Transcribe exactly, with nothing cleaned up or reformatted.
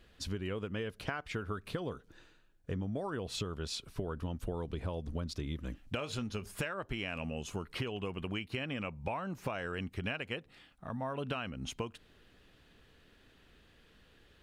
This video that may have captured her killer. A memorial service for Dwum four will be held Wednesday evening. Dozens of therapy animals were killed over the weekend in a barn fire in Connecticut. Our Marla Diamond spoke to